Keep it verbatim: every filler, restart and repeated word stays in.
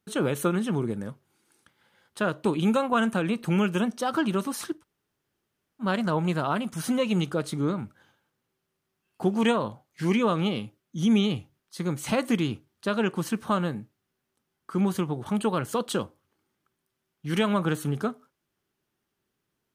도대체 왜 썼는지 모르겠네요. 자, 또 인간과는 달리 동물들은 짝을 잃어도 슬픈 말이 나옵니다. 아니 무슨 얘기입니까 지금. 고구려 유리왕이 이미 지금 새들이 짝을 잃고 슬퍼하는 그 모습을 보고 황조가를 썼죠. 유리왕만 그랬습니까?